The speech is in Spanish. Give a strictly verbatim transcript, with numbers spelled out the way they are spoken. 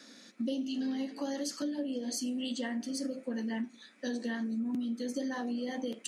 Veintinueve cuadros coloridos y brillantes recuerdan los grandes momentos de la vida de Trump.